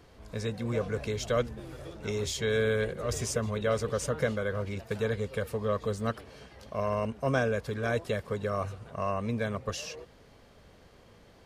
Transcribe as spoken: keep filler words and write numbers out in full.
ez egy újabb lökést ad, és azt hiszem, hogy azok a szakemberek, akik itt a gyerekekkel foglalkoznak, a, amellett, hogy látják, hogy a, a mindennapos